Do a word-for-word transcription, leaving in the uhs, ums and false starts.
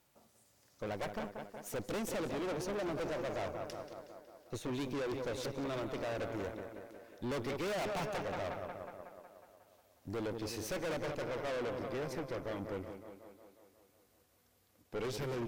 Con la casca se prensa lo primero que son la manteca de cacao. Es un líquido viscoso, es como una manteca derretida. Lo que queda es pasta de cacao. De lo que se saca la pasta de cacao, lo que queda es el cacao en polvo. Pero esa es la